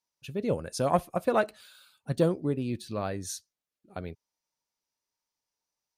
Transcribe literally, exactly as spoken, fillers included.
a video on it. So I, I feel like I don't really utilize, I mean,